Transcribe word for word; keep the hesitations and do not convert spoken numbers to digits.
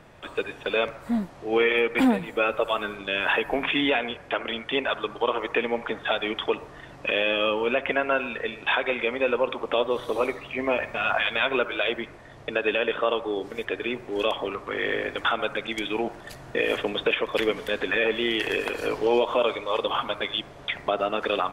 استاد السلام، وبالتالي بقى طبعا هيكون في يعني تمرينتين قبل المباراه، فبالتالي ممكن سعد يدخل. أه ولكن انا الحاجه الجميله اللي برضو كنت عاوز اوصلها لك فيما ان يعني اغلب اللاعبين النادي الاهلي خرجوا من التدريب وراحوا لمحمد نجيب يزوروه في مستشفى قريبه من النادي الاهلي، وهو خرج النهارده محمد نجيب بعد ان اجرى العمليه